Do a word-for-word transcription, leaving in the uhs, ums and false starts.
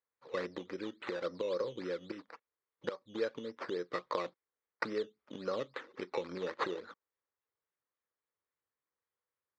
wa i digri pyeraboro wiye abic dok byek me cwer pa kot tye not i kom mia acel.